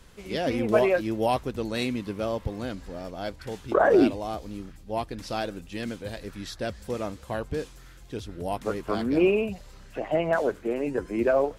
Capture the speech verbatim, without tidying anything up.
yeah, you walk, else... you walk with the lame, you develop a limp. Well, I've told people right. that a lot. When you walk inside of a gym, if, it, if you step foot on carpet, just walk but right back out. For me, to hang out with Danny DeVito